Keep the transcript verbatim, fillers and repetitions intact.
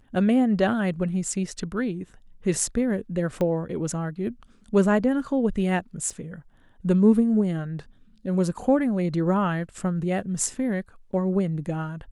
A man died when he ceased to breathe. His spirit, therefore, it was argued, was identical with the atmosphere, the moving wind, and was accordingly derived from the atmospheric or wind god.